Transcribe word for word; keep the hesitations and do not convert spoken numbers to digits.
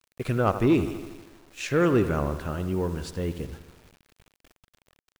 It cannot be. Surely, Valentine, you are mistaken.